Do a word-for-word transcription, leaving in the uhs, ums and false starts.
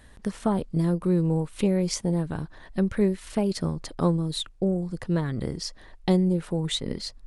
The fight now grew more furious than ever and proved fatal to almost all the commanders and their forces.